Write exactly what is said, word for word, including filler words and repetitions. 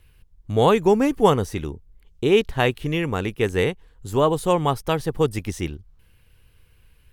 মই গমেই পোৱা নাছিলো এই ঠাইখিনিৰ মালিকে যে যোৱা বছৰ মাষ্টাৰচেফত জিকিছিল!